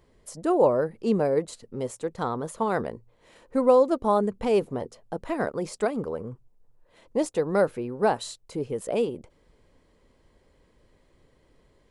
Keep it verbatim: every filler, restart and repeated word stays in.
door emerged Mister Thomas Harmon, who rolled upon the pavement, apparently strangling. Mister Murphy rushed to his aid.